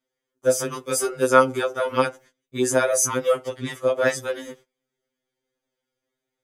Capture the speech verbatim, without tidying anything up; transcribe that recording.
پسند و پسند نظام کے اقدامات یہ سارا آسانی اور تکلیف کا باعث بنے ہیں۔